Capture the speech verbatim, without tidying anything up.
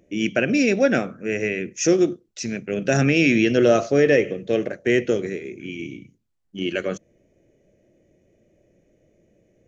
Y para mí, bueno, eh, yo, si me preguntás a mí, viéndolo de afuera y con todo el respeto que, y, y la